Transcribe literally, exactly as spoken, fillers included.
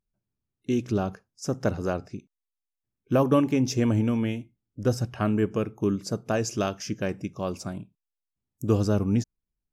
ایک لاکھ ستر ہزار تھی۔ لاک ڈاؤن کے ان چھ مہینوں میں دس اٹھانوے پر کل ستائیس لاکھ شکایتی کالز آئیں۔ دو ہزار انیس